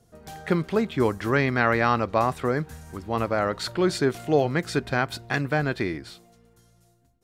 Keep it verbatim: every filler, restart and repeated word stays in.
Complete your dream Ariana bathroom with one of our exclusive floor mixer taps and vanities.